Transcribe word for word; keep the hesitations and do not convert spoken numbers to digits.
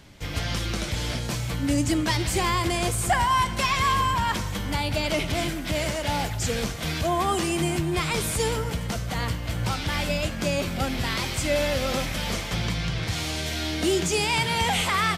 늦은 밤잠에서 깨어 날개를 흔들었죠. 우리는 알 수 없다 엄마에게 혼났죠. 이제는